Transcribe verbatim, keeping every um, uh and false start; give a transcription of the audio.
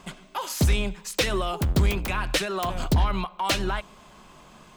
Scene stiller, green Godzilla, armor on like